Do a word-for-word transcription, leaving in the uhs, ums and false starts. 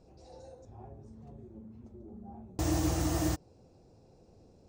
Time is coming when people will not